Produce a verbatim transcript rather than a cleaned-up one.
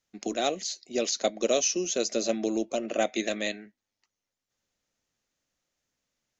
temporals i els capgrossos es desenvolupen ràpidament.